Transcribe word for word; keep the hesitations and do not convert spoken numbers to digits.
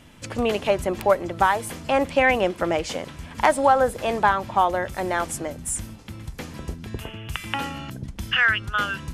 Communicates important device and pairing information, as well as inbound caller announcements. Pairing mode.